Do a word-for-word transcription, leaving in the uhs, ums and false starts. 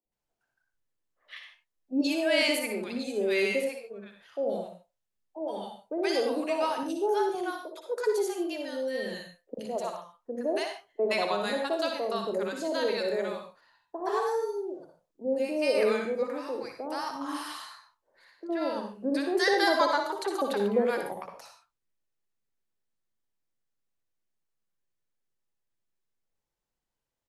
인외의 인외의 세계물, 인외의 인외의 세계물. 세계물. 어. 어. 어. 어. 왜냐면 왜냐면 우리가 우리가 인간이랑 인간이랑 똑같이 똑같이 생기면은 생기면은 괜찮아. 괜찮아. 근데 근데 내가 내가 만약에 만약에 설정했던 설정했던 그런 그런 시나리오대로 시나리오대로 다른 다른 외계의 외계의 얼굴을 얼굴을 하고 하고 있다? 있다? 아. 좀 좀 눈 눈 뜰 뜰 때마다 때마다 깜짝깜짝 깜짝깜짝 놀랄 놀랄 것 것 같아. 같아.